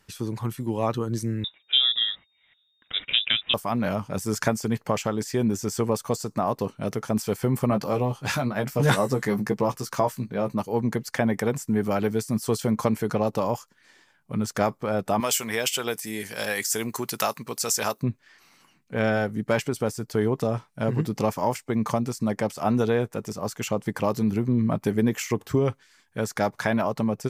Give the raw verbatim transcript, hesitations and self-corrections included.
für so einen Konfigurator in diesen... Drauf an, ja. Also das kannst du nicht pauschalisieren. Das ist sowas kostet ein Auto. Ja, du kannst für fünfhundert Euro ein einfaches ja. Auto ge gebrauchtes kaufen. Ja, nach oben gibt es keine Grenzen, wie wir alle wissen. Und so ist für einen Konfigurator auch. Und es gab äh, damals schon Hersteller, die äh, extrem gute Datenprozesse hatten, äh, wie beispielsweise Toyota, äh, mhm. wo du drauf aufspringen konntest. Und da gab es andere, da hat das ausgeschaut wie Kraut und Rüben, hatte wenig Struktur. Ja, es gab keine Automatismen.